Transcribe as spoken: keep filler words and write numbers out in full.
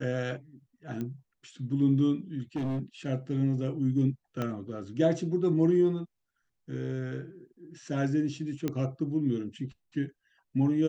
Eee, yani işte bulunduğun ülkenin şartlarına da uygun davranmak lazım. Gerçi burada Mourinho'nun e, serzenişini çok haklı bulmuyorum. Çünkü Mourinho